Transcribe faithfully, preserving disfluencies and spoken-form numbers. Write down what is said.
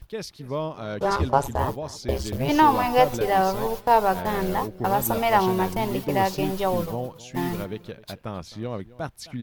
Qu'est-ce qui va, euh, qu'est-ce qu'il va avoir ces élus vont suivre avec attention, avec particulier